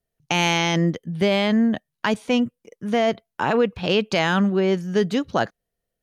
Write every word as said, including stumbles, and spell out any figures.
And then I think that I would pay it down with the duplex.